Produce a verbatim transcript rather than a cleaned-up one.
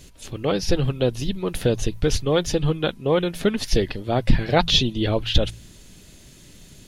Von neunzehnhundertsiebenundvierzig bis neunzehnhundertneunundfünfzig war Karatschi die Hauptstadt